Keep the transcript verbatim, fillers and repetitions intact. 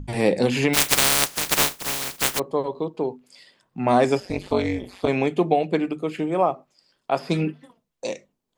é, antes de migrar para o atual que eu tô. Mas, assim, foi, foi muito bom o período que eu estive lá. Assim,